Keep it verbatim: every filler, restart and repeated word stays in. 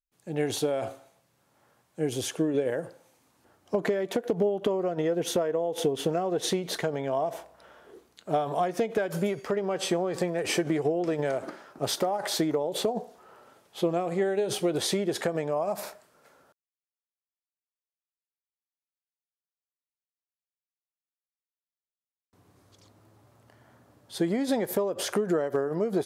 And there's a, there's a screw there. Okay, I took the bolt out on the other side also, so now the seat's coming off. Um, I think that'd be pretty much the only thing that should be holding a, a stock seat also. So now here it is where the seat is coming off. So using a Phillips screwdriver, remove the